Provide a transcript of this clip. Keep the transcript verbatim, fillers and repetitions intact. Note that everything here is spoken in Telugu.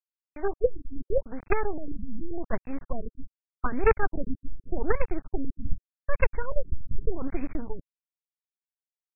విచారణ తగ్గించారు. అమెరికా ప్రభుత్వం బొమ్మని తీసుకుని చాలా చేసింది.